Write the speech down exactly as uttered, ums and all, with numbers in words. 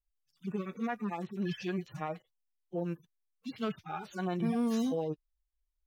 Und wir haben immer gemeinsam eine schöne Zeit. Und nicht nur Spaß, sondern die mhm. Freude.